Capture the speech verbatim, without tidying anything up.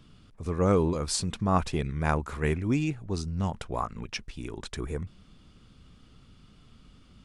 The role of Saint Martin malgré lui was not one which appealed to him.